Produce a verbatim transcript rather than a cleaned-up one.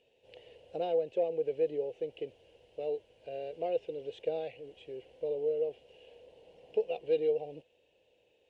And I went on with the video thinking, well, uh, Marathon of the Sky, which you're well aware of, put that video on.